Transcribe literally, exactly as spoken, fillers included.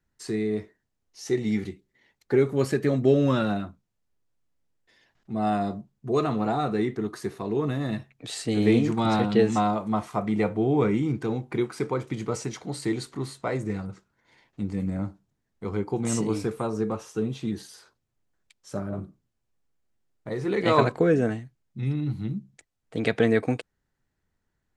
ser, ser livre. Creio que você tem um bom, ah, uma boa namorada aí, pelo que você falou, né? Vem de Sim, com uma, certeza. uma, uma família boa aí, então creio que você pode pedir bastante conselhos para os pais dela, entendeu? Eu recomendo Sim. você fazer bastante isso, sabe? Mas é É aquela legal. coisa, né? Uhum. Tem que aprender com